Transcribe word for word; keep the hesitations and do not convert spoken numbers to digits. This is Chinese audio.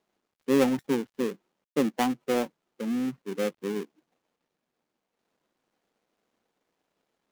石榕树是正方科龙眼属的植物。